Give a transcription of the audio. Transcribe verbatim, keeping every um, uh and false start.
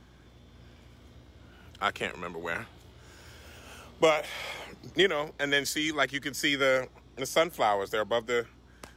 I can't remember where. But, you know, and then see, like you can see the, the sunflowers. They're above the,